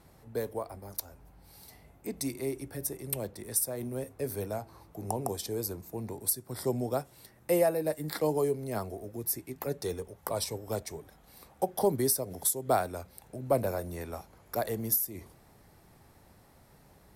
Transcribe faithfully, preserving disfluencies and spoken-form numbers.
bekwa amacala. I-D A iphethe incwadi esayinwe evela kuNgqongqoshe Wezemfundo uSipho Hlomuka eyalela inhloko yomnyango ukuthi iqedele ukuqashwa kukaJoly, okukhombisa ngokusobala ukubandakanyela ka-M E C.